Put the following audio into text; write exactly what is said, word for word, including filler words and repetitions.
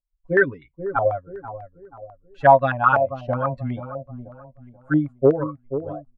Clearly, however, however, shall thine eye show unto me free for what?